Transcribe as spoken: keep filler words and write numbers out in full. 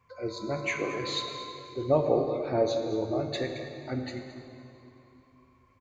As naturalist, the novel has a romantic antithesis.